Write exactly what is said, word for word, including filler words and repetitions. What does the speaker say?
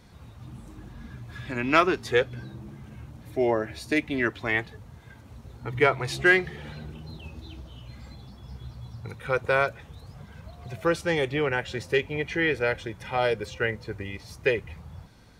And another tip for staking your plant, I've got my string. I'm going to cut that. The first thing I do when actually staking a tree is I actually tie the string to the stake.